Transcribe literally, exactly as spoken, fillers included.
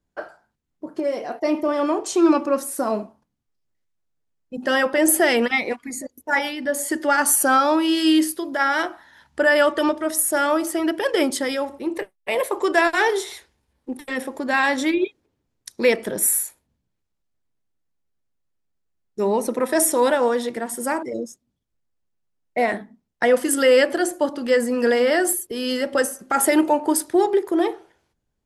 Porque até então eu não tinha uma profissão. Então eu pensei, né? Eu preciso sair dessa situação e estudar para eu ter uma profissão e ser independente. Aí eu entrei na faculdade, entrei na faculdade letras. Eu sou professora hoje, graças a Deus. É. Aí eu fiz letras, português e inglês, e depois passei no concurso público, né?